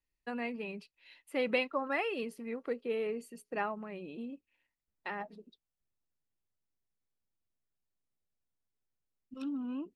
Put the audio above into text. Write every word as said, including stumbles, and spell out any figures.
Né, gente? Sei bem como é isso, viu? Porque esses traumas aí. A gente... Uhum.